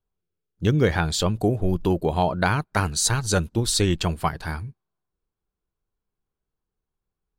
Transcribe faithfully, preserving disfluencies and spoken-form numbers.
Những người hàng xóm cũ Hutu của họ đã tàn sát dân Tutsi trong vài tháng.